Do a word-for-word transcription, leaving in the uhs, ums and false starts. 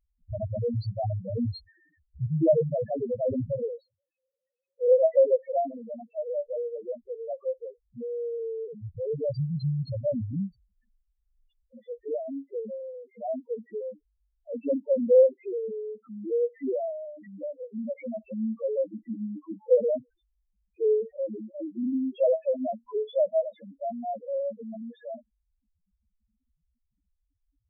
para poder visitar el país. Efectivamente, alcalde de Bayón Pérez, era el verano de la calle de Bayón Pérez, la cosa de ellas y sus iniciativas. Efectivamente, claro, porque hay que entender que Iglesia, la relación con la viticultura, que algunos hacen las cosas para sentar alrededor de una mesa.